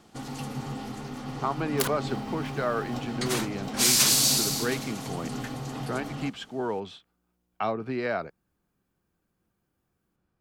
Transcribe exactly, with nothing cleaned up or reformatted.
How many of us have pushed our ingenuity and patience to the breaking point, trying to keep squirrels out of the attic?